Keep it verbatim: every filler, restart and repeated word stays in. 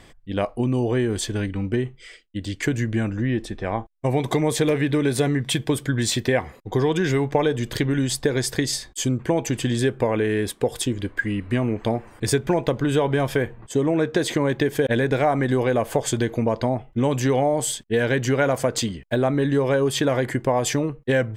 Il a honoré euh, Cédric Doumbé, il dit que du bien de lui, et cetera. Avant de commencer la vidéo, les amis, petite pause publicitaire. Donc aujourd'hui, je vais vous parler du Tribulus terrestris. C'est une plante utilisée par les sportifs depuis bien longtemps. Et cette plante a plusieurs bienfaits. Selon les tests qui ont été faits, elle aiderait à améliorer la force des combattants, l'endurance, et elle réduirait la fatigue. Elle améliorerait aussi la récupération, et elle